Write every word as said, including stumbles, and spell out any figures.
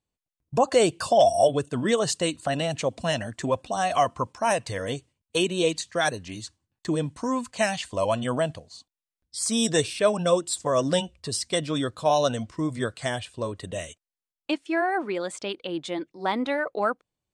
Book a call with the Real Estate Financial Planner to apply our proprietary eighty-eight strategies to improve cash flow on your rentals. See the show notes for a link to schedule your call and improve your cash flow today. If you're a real estate agent, lender, or